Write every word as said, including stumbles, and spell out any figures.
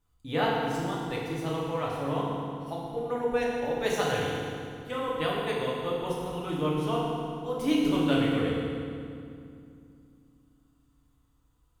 ইয়াত কিছুমান টেক্সি চালকৰ আচৰণ সম্পূৰ্ণৰূপে অপেচাদাৰী কিয়নো তেওঁলোকে গন্তব্যস্থানলৈ যোৱাৰ পিছত অধিক ধন দাবী কৰে।